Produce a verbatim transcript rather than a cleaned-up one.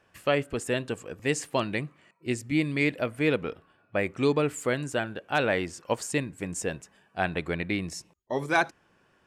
five percent of this funding is being made available by global friends and allies of Saint Vincent and the Grenadines. Of that